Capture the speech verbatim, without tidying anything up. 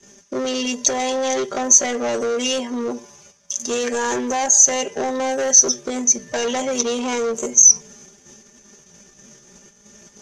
Militó en el conservadurismo, llegando a ser uno de sus principales dirigentes.